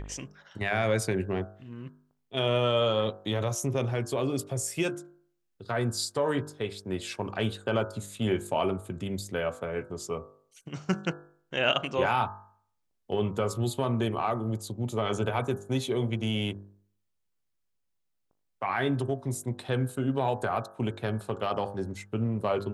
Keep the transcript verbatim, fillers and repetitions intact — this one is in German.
vergessen. Ja, weißt du, was ich meine. Mhm. Äh, ja, das sind dann halt so, also es passiert rein storytechnisch schon eigentlich relativ viel, vor allem für Demon Slayer-Verhältnisse. Ja, doch. Ja, und das muss man dem Arc irgendwie zugute sagen. Also der hat jetzt nicht irgendwie die beeindruckendsten Kämpfe überhaupt. Der hat coole Kämpfe, gerade auch in diesem Spinnenwald und